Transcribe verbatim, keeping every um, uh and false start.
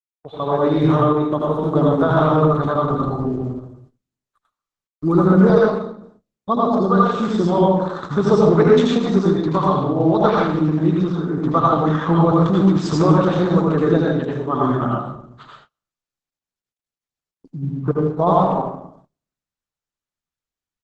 وحواليها ويتفقوا جنبها والكلام ده كله. ولما نلاقي خلاص ما بقاش في صناعه بس ما بقتش تجذب انتباههم، هو واضح ان اللي بيجذب انتباههم هو التوت الصناعه الحلوه الجميله اللي بيحكوا عنها. بالطبع